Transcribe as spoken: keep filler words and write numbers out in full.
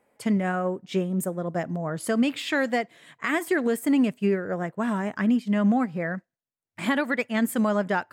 to know James a little bit more. So make sure that as you're listening, if you're like, wow, I, I need to know more here, head over to ann samoilov dot